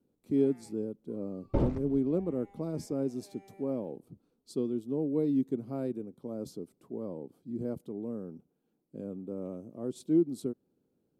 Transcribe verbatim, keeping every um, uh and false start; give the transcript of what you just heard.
kids that, uh, and, and we limit our class sizes to twelve. So there's no way you can hide in a class of twelve. You have to learn. And uh, our students are